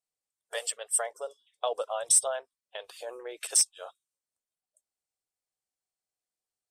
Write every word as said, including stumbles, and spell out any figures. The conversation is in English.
Benjamin Franklin, Albert Einstein, and Henry Kissinger.